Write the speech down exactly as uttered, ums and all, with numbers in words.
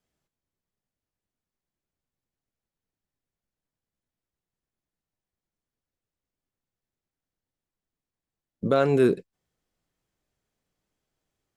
Ben de